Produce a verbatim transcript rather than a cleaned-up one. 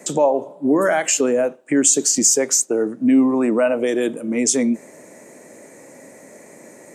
First of all, we're actually at Pier sixty-six, their newly renovated, amazing